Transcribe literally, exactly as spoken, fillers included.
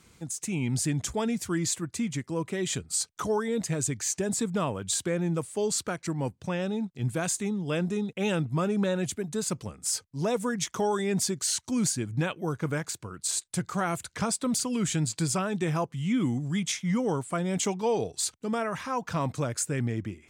teams in twenty-three strategic locations. Corient has extensive knowledge spanning the full spectrum of planning, investing, lending, and money management disciplines. Leverage Corient's exclusive network of experts to craft custom solutions designed to help you reach your financial goals, no matter how complex they may be.